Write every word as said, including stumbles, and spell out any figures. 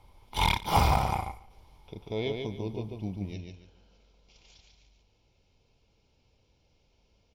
Какая погода в Дубне?